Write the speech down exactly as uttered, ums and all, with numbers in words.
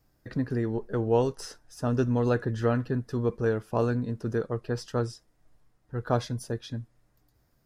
Technically, a waltz sounded more like a drunken tuba player falling into the orchestra's percussion section.